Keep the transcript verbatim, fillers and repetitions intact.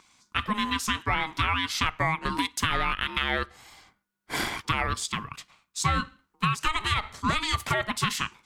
Up in the same brand, Gary Shepard, Elite Tower, and now Gary Stewart. So there's going to be a plenty of competition